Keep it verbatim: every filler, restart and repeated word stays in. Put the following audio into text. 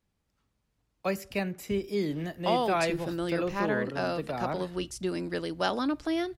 Oes gen ti un neu ddau fodel o ddŵr yn dy gar? Of a couple of weeks doing really well on a plan,